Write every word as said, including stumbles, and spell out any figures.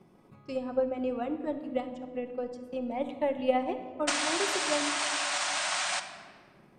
तो यहाँ पर मैंने एक सौ बीस ग्राम चॉकलेट को अच्छे से मेल्ट कर लिया है और थोड़ी सी